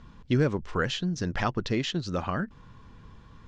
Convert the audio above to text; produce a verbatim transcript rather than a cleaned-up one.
You have oppressions and palpitations of the heart?